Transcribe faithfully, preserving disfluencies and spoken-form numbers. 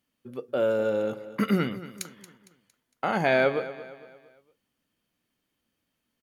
Uh, I have